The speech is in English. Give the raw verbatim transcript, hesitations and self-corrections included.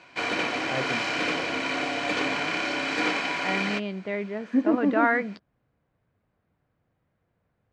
I think. I mean, they're just so dark.